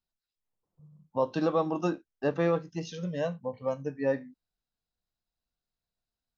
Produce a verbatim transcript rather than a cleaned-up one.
Batu'yla ben burada epey vakit geçirdim ya. Batu bende bir ay